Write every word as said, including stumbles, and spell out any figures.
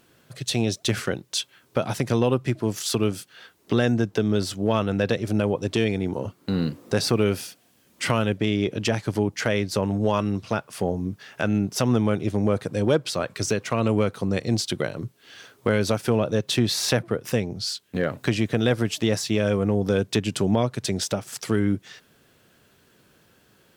Marketing is different, but I think a lot of people have sort of blended them as one and they don't even know what they're doing anymore. Mm. They're sort of trying to be a jack of all trades on one platform, and some of them won't even work at their website because they're trying to work on their Instagram. Whereas I feel like they're two separate things. Yeah. Because you can leverage the S E O and all the digital marketing stuff through